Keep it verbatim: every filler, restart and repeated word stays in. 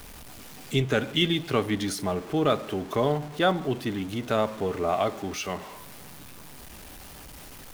Inter ili troviĝis malpura tuko, jam utiligita por la akuŝo.